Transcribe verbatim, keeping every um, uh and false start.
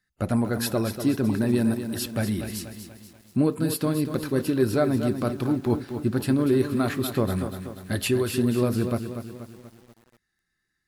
потому как сталактиты мгновенно испарились. Мутные стони подхватили за ноги по трупу и потянули их в нашу сторону, отчего синеглазый под...